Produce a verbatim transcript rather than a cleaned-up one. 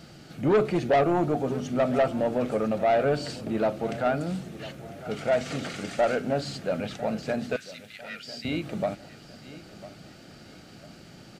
Dua kes baru dua ribu sembilan belas novel coronavirus dilaporkan ke Crisis Preparedness dan Response Center C P R C Kebangsaan